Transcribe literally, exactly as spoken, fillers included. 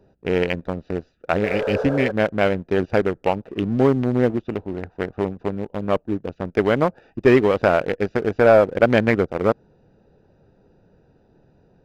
Eh, entonces, ahí, ahí sí me, me, me aventé el Cyberpunk y muy, muy, muy a gusto lo jugué. Fue, fue un, fue un, un upgrade bastante bueno. Y te digo, o sea, esa, esa era, era mi anécdota, ¿verdad?